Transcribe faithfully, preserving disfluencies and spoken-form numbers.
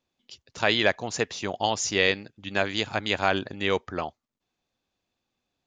trahit la conception ancienne du navire amiral Néoplan.